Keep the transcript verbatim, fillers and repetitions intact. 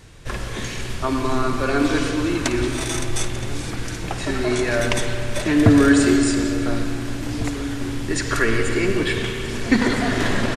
Um, uh, but I'm going to leave you to the uh, tender mercies of uh, this crazed Englishman.